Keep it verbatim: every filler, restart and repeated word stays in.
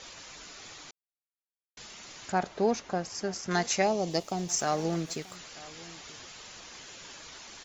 картошка с с начала до конца лунтик